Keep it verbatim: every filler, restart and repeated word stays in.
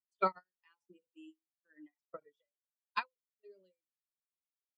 star asked me to be her next protege, I would clearly